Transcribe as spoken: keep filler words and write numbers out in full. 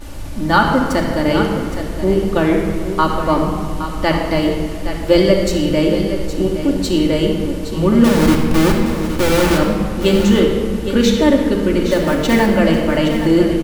நாட்டு சர்க்கரை, பூக்கள், அப்பம், தட்டை, வெள்ளச்சீடை, உப்புச்சீடை, முள்ளு முறுக்கு, கோலம் என்று கிருஷ்ணருக்கு பிடித்த பட்சணங்களை படைத்து